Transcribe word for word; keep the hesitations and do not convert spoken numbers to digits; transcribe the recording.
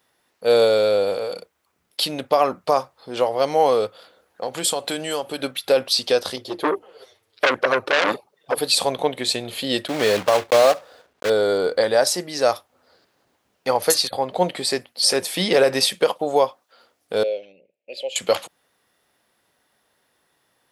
euh, qui ne parle pas. Genre vraiment, euh, en plus en tenue un peu d'hôpital psychiatrique et tout. Elle parle pas. En fait, ils se rendent compte que c'est une fille et tout, mais elle parle pas. Euh, elle est assez bizarre. Et en fait, ils se rendent compte que cette, cette fille, elle a des super pouvoirs. Euh, et son super